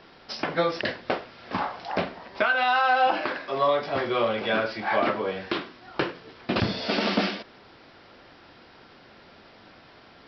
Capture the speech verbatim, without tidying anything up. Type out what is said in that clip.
It goes. Ta-da! A long time ago in a galaxy far away.